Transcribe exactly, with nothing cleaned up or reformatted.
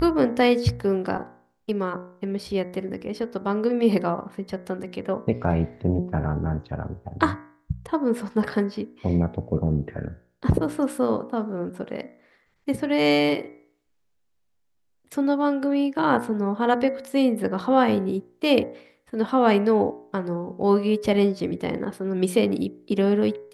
福分太一くんが今 エムシー やってるんだけど、ちょっと番組名が忘れちゃったんだけど。世界行ってみたらなんちゃらみたいな。あ、多分そんな感じ。そんなところみたいな。あ、そうそうそう、多分それ。で、それ、その番組が、その腹ペコツインズがハワイに行って、そのハワイの、あの大喜利チャレンジみたいな、その店にい、いろいろ行っ